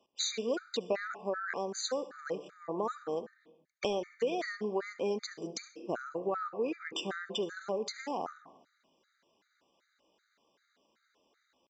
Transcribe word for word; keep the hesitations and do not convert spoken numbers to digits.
She looked about her uncertainly for a moment, and then went into the depot while we returned to the hotel.